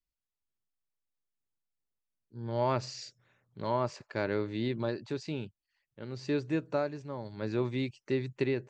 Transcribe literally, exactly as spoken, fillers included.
Nossa, nossa, cara, eu vi, mas, tipo assim, eu não sei os detalhes não, mas eu vi que teve treta.